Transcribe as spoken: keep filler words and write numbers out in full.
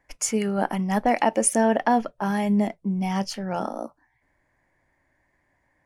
to another episode of Unnatural.